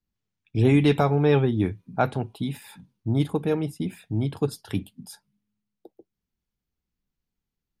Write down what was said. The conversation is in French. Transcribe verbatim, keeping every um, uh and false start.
J'ai eu des parents merveilleux, attentifs, ni trop permissifs, ni trop stricts.